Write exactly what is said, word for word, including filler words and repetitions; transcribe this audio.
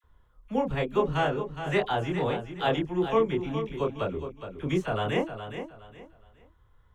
মোৰ ভাগ্য ভাল যে আজি মই আদিপুৰুষৰ মেটিনী টিকট পালোঁ। তুমি চালানে?